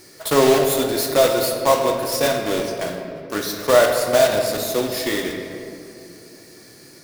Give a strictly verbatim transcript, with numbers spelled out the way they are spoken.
The chapter also discusses public assemblies and prescribes manners associated